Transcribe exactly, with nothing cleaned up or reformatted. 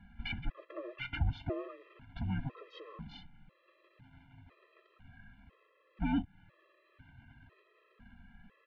Concerns.